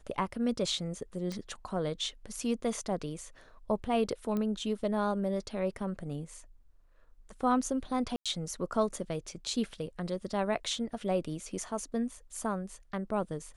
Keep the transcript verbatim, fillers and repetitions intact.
the academicians at the little college pursued their studies or played at forming juvenile military companies. The farms and plantations were cultivated chiefly under the direction of ladies whose husbands, sons, and brothers